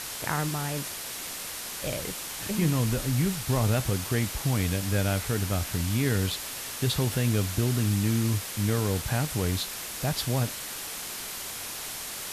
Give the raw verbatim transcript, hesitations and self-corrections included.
our mind is. You know, the, you've brought up a great point that I've heard about for years. This whole thing of building new neural pathways, that's what